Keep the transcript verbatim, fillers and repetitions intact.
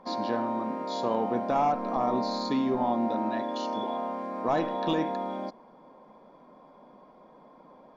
ladies and gentlemen. So with that, I'll see you on the next one. Right click,